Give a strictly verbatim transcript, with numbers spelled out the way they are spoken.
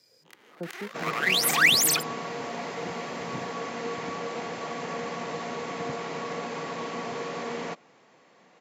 Хочу смотреть.